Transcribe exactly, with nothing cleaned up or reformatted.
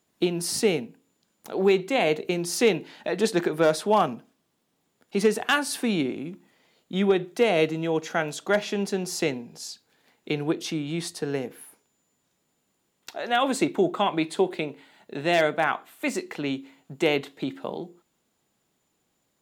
in sin. We're dead in sin. Uh, just look at verse one. He says, as for you, you were dead in your transgressions and sins in which you used to live. Now, obviously, Paul can't be talking there about physically dead people.